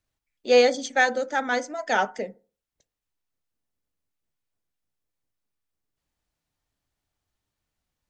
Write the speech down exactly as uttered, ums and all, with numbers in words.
E aí a gente vai adotar mais uma gata.